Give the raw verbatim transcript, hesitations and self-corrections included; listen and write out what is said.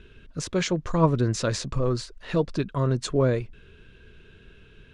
A special providence, I suppose, helped it on its way.